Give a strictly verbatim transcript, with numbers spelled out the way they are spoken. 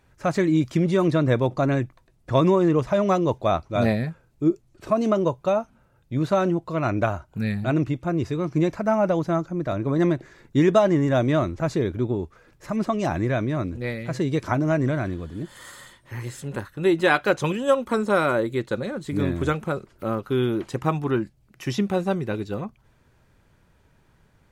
사실 이 김지영 전 대법관을 변호인으로 사용한 것과 그러니까 네. 선임한 것과 유사한 효과가 난다라는 네. 비판이 있어요. 그건 굉장히 타당하다고 생각합니다. 그러니까 왜냐하면 일반인이라면 사실 그리고 삼성이 아니라면 네. 사실 이게 가능한 일은 아니거든요. 알겠습니다. 근데 이제 아까 정준영 판사 얘기했잖아요. 지금 네. 부장판 어, 그 재판부를 주심 판사입니다. 그죠?